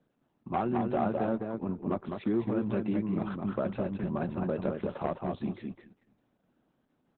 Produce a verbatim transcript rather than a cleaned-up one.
Marlon Dahlberg und Max Fjöholm dagegen machten weiterhin gemeinsam weiter für Hardmusik.